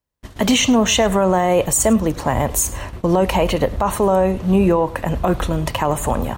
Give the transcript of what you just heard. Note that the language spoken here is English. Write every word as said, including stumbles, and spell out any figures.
Additional Chevrolet assembly plants were located at Buffalo, New York, and Oakland, California.